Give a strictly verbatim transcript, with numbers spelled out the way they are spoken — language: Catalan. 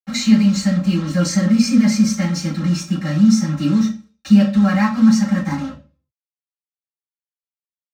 Secció d'incentius del Servici d'Assistència Turística i Incentius, qui actuarà com a secretari.